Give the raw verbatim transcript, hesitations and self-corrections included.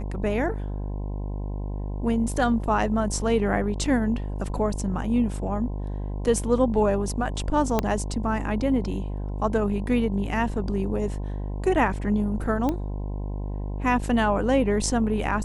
like a bear. When some five months later I returned, of course in my uniform, this little boy was much puzzled as to my identity, although he greeted me affably with, "Good afternoon, Colonel." Half an hour later, somebody asked